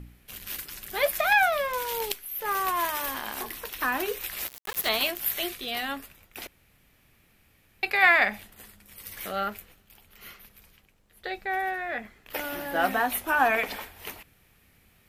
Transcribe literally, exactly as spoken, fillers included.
What's that? Uh, hi. That's nice. Thank you. Sticker. Cool. Sticker. Uh, the best part.